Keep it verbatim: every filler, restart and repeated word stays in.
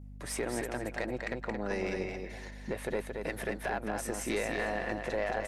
pusieron esta mecánica como de, de fre- enfrentar, no sé si eh, entre